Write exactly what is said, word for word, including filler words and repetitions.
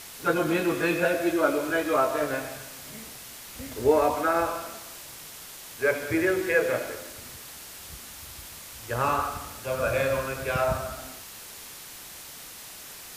इसका जो मेन उद्देश्य है कि जो अलुमनाई जो आते हैं वो अपना जो एक्सपीरियंस शेयर करते हैं, यहाँ जब रहे उन्होंने क्या